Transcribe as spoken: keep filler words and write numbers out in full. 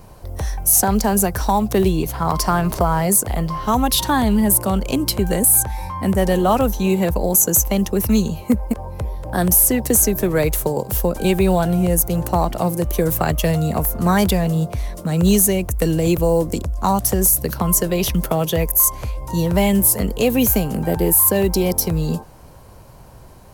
Sometimes I can't believe how time flies and how much time has gone into this, and that a lot of you have also spent with me. I'm super, super grateful for everyone who has been part of the Purified journey, of my journey, my music, the label, the artists, the conservation projects, the events, and everything that is so dear to me.